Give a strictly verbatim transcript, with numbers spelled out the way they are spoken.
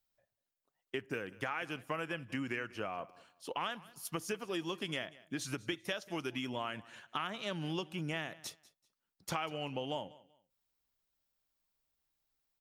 if the guys in front of them do their job. So I'm specifically looking at, this is a big test for the D-line, I am looking at Tywone Malone.